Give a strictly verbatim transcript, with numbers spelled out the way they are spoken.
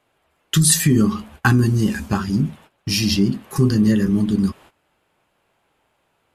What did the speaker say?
Tous furent amenés à Paris, jugés, condamnés à la Mandonnat.